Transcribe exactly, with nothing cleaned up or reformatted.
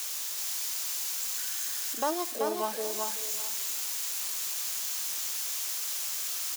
Балакова.